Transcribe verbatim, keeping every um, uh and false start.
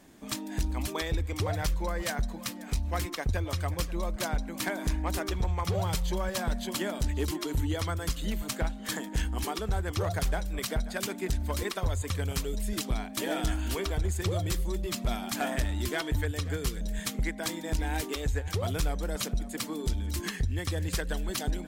Kamwe looking mana koyako. Wagi katelo kamodu agado. Mata demo mamu achua yacho. Yo, ebu befu yamana kifuka. I'm alone at the rock at that nigga. Chaloke for eight hours second on no tea. Yeah, we gonna say go me food in bar. You got me feeling good. Get in and I guess. Malona brother so beautiful. Nigga ni shata we gonna